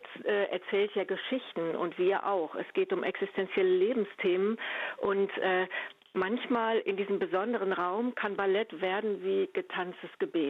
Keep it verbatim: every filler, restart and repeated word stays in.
äh, erzählt ja Geschichten und wir auch. Es geht um existenzielle Lebensthemen und äh, manchmal in diesem besonderen Raum kann Ballett werden wie getanztes Gebet.